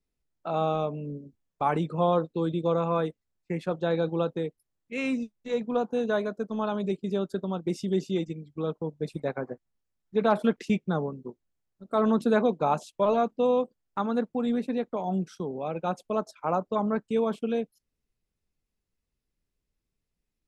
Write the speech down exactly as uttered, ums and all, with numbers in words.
আহ বাড়িঘর তৈরি করা হয় সেই সব জায়গাগুলাতে। এই যে এইগুলাতে জায়গাতে তোমার আমি দেখি যে হচ্ছে তোমার বেশি বেশি এই জিনিসগুলো খুব বেশি দেখা যায়, যেটা আসলে ঠিক না বন্ধু। কারণ হচ্ছে দেখো, গাছপালা তো আমাদের পরিবেশেরই একটা অংশ। আর গাছপালা ছাড়া তো আমরা কেউ আসলে